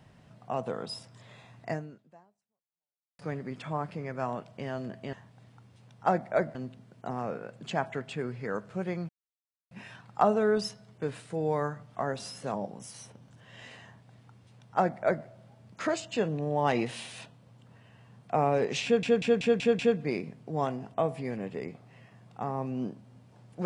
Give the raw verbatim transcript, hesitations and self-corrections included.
others. And that's what we're going to be talking about in, in uh, uh, chapter two here, putting others before ourselves. A, a Christian life uh, should, should, should, should, should, should be one of unity. Um,